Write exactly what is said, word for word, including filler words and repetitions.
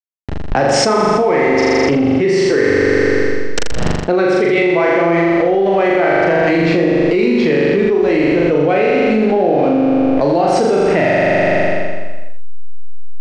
at some point in history. And let's begin by going all the way back to ancient Egypt, who believed that the way you mourn a loss of a pet